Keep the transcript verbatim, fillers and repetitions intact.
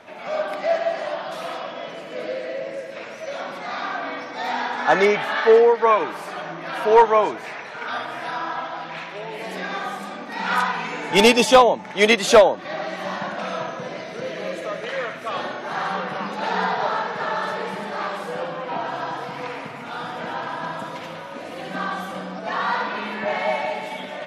I need four rows. Four rows. You need to show them. You need to show them.